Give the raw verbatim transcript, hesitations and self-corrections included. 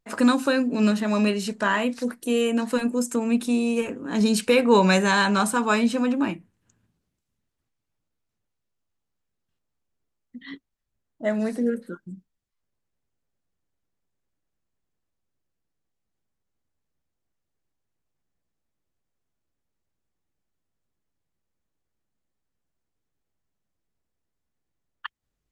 Porque não foi, não chamamos eles de pai porque não foi um costume que a gente pegou, mas a nossa avó a gente chama de mãe. É muito gostoso.